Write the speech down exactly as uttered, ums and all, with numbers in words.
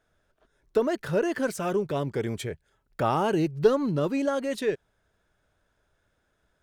તમે ખરેખર સારું કામ કર્યું છે. કાર એકદમ નવી લાગે છે.